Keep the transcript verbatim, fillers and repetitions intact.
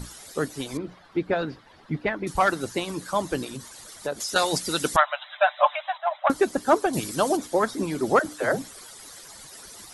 for teams because you can't be part of the same company that sells to the Department of Defense. Okay, then don't work at the company. No one's forcing you to work there.